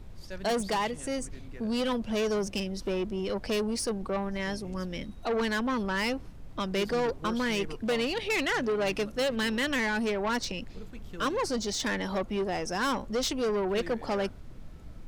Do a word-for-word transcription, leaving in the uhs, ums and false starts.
Us goddesses, we, we don't play those games, baby. Okay, we some grown ass women. Uh, when I'm on live on Bigo, I'm like, but you're here now, dude. Like, if my men are out here watching, I'm also just trying to help you guys out. This should be a little wake up call. Like,